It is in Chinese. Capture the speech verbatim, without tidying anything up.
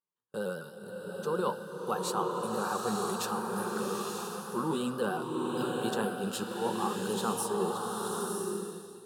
呃，周六晚上应该还会有一场那个不录音的呃 B 站语音直播啊，跟上次